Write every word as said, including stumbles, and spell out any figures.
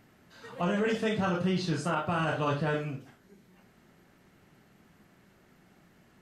I don't really think alopecia's that bad. Like, um,